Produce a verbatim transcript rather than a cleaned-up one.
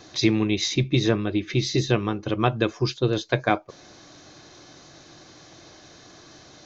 I municipis amb edificis amb entramat de fusta destacable.